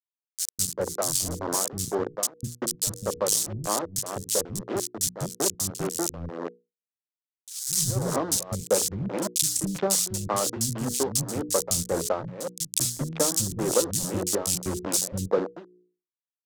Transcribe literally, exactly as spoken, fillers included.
करता हूँ हमारी ओर का सफर आज बात करेंगे शिक्षा को आगे बढ़ाने। जब हम बात करते हैं शिक्षा आदि की तो हमें पता चलता है शिक्षा केवल हमें ज्ञान देती है बल्कि